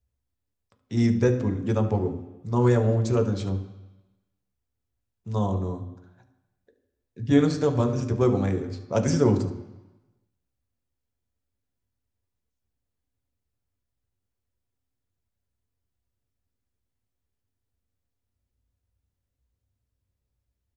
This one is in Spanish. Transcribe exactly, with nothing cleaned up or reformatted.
Y Deadpool, yo tampoco. No me llamó mucho la atención. No, no. Es que yo no soy tan fan de ese tipo de comedias. ¿A ti sí te gustó?